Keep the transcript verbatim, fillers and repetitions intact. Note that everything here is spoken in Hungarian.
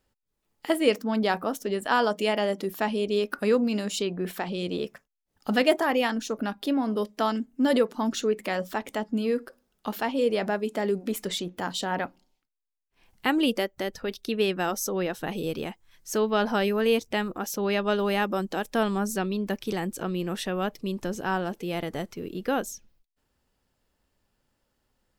Ezért mondják azt, hogy az állati eredetű fehérjék a jobb minőségű fehérjék. A vegetáriánusoknak kimondottan nagyobb hangsúlyt kell fektetniük a fehérje bevitelük biztosítására. Említetted, hogy kivéve a szója fehérje. Szóval, ha jól értem, a szója valójában tartalmazza mind a kilenc aminosavat, mint az állati eredetű, igaz?